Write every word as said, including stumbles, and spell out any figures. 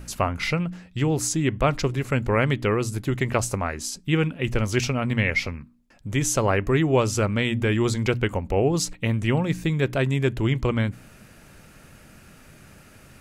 this function, you will see a bunch of different parameters that you can customize, even a transition animation. This uh, library was uh, made uh, using Jetpack Compose, and the only thing that I needed to implement